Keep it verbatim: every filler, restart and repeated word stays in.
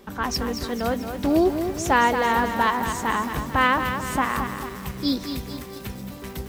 Kasunod-sunod, tu, sa, la, ba, sa, pa, sa, i.